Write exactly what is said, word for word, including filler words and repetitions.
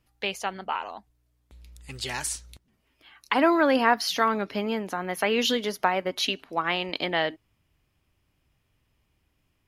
based on the bottle. And Jess? I don't really have strong opinions on this. I usually just buy the cheap wine in a